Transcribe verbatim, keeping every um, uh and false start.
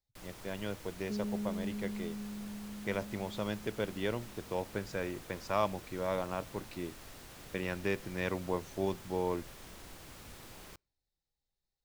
en este año después de esa Copa América que, que lastimosamente perdieron, que todos pensé- pensábamos que iba a ganar porque venían de tener un buen fútbol.